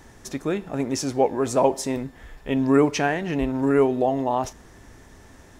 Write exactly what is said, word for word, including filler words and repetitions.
I think this is what results in, in real change and in real long lasting